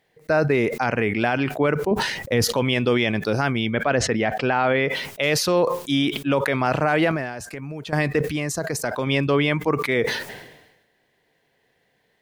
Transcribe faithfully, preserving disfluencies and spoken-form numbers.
de arreglar el cuerpo es comiendo bien. Entonces a mí me parecería clave eso, y lo que más rabia me da es que mucha gente piensa que está comiendo bien porque